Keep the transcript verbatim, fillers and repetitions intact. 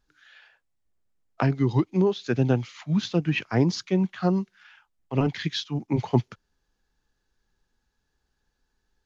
Algorithmus, der dann deinen Fuß dadurch einscannen kann und dann kriegst du ein komplett